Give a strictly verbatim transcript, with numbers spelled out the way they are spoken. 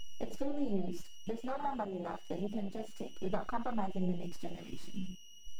It's fully used. There's no more money left that you can just take without compromising the next generation.